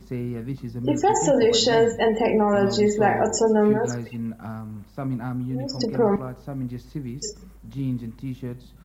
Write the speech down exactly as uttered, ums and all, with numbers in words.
Different solutions and technologies like autonomous um, some in army uniform, camouflage, some in just civvies, jeans and t-shirts,